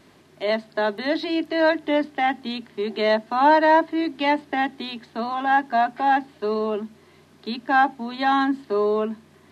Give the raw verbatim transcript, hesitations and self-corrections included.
Ezt a bőzsit öltöztetik, füge falra függesztetik, szól a kakasszól, kikapujan szól.